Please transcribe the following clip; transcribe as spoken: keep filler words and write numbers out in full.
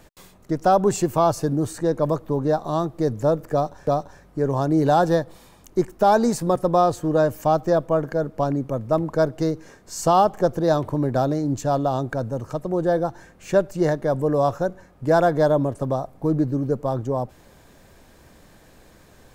किताब शिफा से नुस्खे का वक्त हो गया। आँख के दर्द का, का ये रूहानी इलाज है। इकतालीस मरतबा सूरह फातिहा पढ़कर पानी पर दम करके सात कतरे आँखों में डालें, इंशाअल्लाह आँख का दर्द ख़त्म हो जाएगा। शर्त यह है कि अव्वल व आखिर ग्यारह ग्यारह मरतबा कोई भी दुरूद पाक जो आप